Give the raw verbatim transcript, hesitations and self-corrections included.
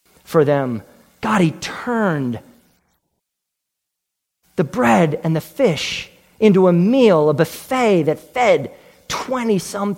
for them. God, he turned the bread and the fish into a meal, a buffet that fed twenty-some